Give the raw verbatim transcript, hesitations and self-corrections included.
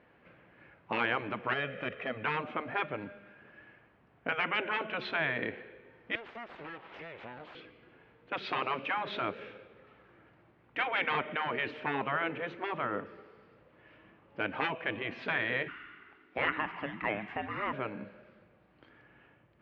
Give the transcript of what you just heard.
I am the bread that came down from heaven. And they went on to say, is this not Jesus, the son of Joseph? Do we not know his father and his mother? Then how can he say, I have come down from heaven?